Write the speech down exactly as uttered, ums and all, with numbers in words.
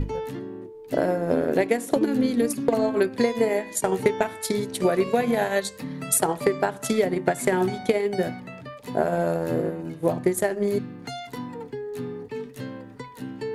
Euh, la gastronomie, le sport, le plein air, ça en fait partie. Tu vois, les voyages, ça en fait partie. Aller passer un week-end, euh, voir des amis.